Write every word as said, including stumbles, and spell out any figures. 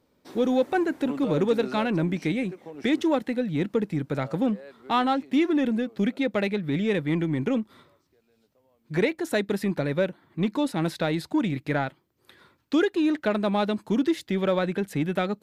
ஒரு ஒப்பந்தத்திற்கு வருவதற்கான நம்பிக்கையை பேச்சுவார்த்தைகள் ஏற்படுத்தி இருப்பதாகவும், ஆனால் தீவிலிருந்து துருக்கிய படைகள் வெளியேற வேண்டும் என்றும் கிரேக்க சைப்ரஸின் தலைவர் நிக்கோஸ் அனஸ்டாயிஸ் கூறியிருக்கிறார். துருக்கியில் கடந்த மாதம் குர்திஷ் தீவிரவாதிகள் செய்ததாக